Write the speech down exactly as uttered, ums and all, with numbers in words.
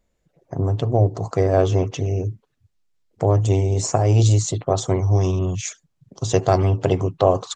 É muito bom porque a gente pode sair de situações ruins. Você tá no emprego tóxico,